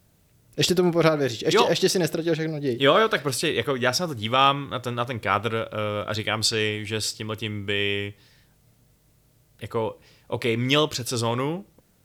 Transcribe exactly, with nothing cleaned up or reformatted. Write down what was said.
Ještě tomu pořád věříš, ještě, ještě si nestratil všechno naději. Jo, jo, tak prostě jako já se na to dívám, na ten, na ten kádr uh, a říkám si, že s tímhletím by jako, OK, měl před sezónu